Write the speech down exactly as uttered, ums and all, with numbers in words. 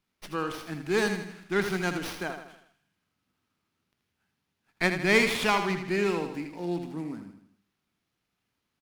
verse, and then there's another step. And they shall rebuild the old ruin